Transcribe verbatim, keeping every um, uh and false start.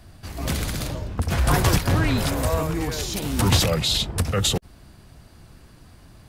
I will free you from your shame. Precise. Excellent.